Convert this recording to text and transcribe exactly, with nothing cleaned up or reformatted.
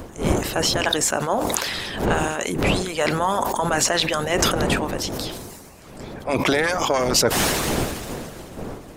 et facial récemment, euh, et puis également en massage bien-être naturopathique. En clair, ça